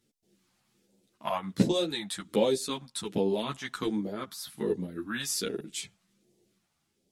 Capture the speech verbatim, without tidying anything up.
I'm planning to buy some topological maps for my research.